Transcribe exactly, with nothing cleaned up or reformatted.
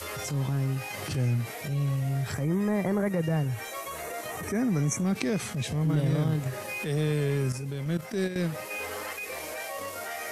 צהריים. כן. חיים אין רגע דל. כן, זה נשמע כיף, נשמע מעניין. מאוד. זה באמת...